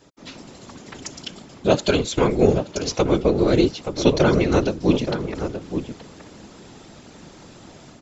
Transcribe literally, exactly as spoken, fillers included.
Завтра не смогу завтра с тобой поговорить. С утра мне надо будет, а мне надо будет.